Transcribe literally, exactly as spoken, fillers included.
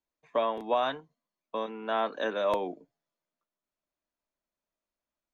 from one or not at all.